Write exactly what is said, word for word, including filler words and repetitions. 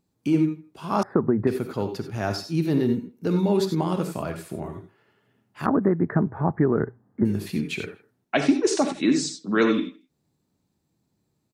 impossibly difficult to pass even in the most modified form, how would they become popular in the future? I think this stuff is really